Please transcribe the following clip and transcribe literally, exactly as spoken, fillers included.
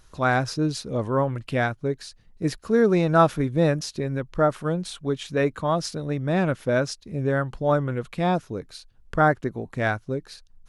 classes of Roman Catholics is clearly enough evinced in the preference which they constantly manifest in their employment of Catholics, practical Catholics,